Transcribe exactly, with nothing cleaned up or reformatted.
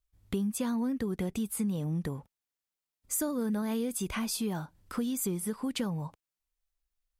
并将温度的低至廿五度。稍后侬还有其他需要，可以随时呼叫我。